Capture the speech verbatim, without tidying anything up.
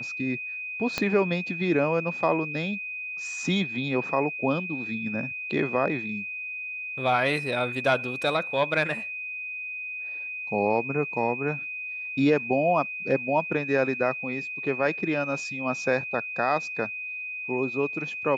que possivelmente virão. Eu não falo nem se vir, eu falo quando vir, né? Porque vai vir. Vai, a vida adulta ela cobra, né? Cobra, cobra. E é bom, é bom aprender a lidar com isso, porque vai criando assim uma certa casca para os outros problemas